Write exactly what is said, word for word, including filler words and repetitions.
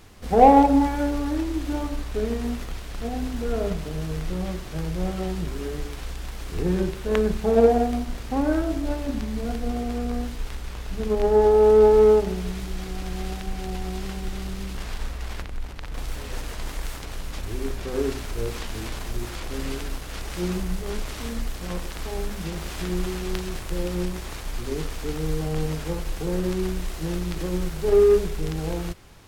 For when angels sing and the bells of heaven ring, it's a home where they never grow. We first that we sing in the treetops on the hillside, look along the place in the days along.